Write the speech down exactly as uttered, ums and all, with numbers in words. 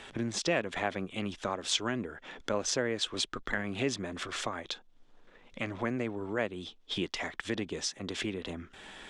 But instead of having any thought of surrender, Belisarius was preparing his men for fight. And when they were ready, he attacked Vitiges and defeated him.